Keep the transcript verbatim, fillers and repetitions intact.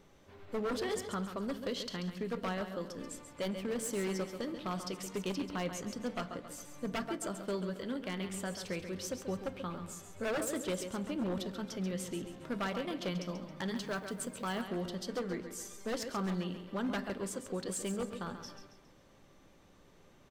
The water is pumped from the fish tank through the biofilters, then through a series of thin plastic spaghetti pipes into the buckets. The buckets are filled with inorganic substrate which support the plants. Growers suggest pumping water continuously, providing a gentle, uninterrupted supply of water to the roots. Most commonly, one bucket will support a single plant.